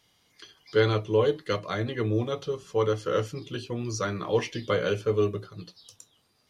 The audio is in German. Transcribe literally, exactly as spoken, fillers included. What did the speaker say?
Bernard Lloyd gab einige Monate vor der Veröffentlichung seinen Ausstieg bei Alphaville bekannt.